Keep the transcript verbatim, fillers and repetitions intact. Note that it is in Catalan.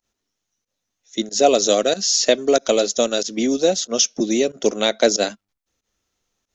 Fins aleshores sembla que les dones viudes no es podien tornar a casar.